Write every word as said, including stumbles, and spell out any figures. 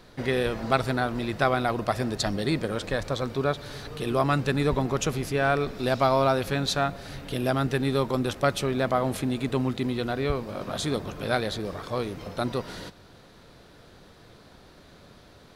Que Bárcenas militaba en la agrupación de Chamberí, pero es que a estas alturas quien lo ha mantenido con coche oficial, le ha pagado la defensa, quien le ha mantenido con despacho y le ha pagado un finiquito multimillonario ha sido Cospedal y ha sido Rajoy, por tanto...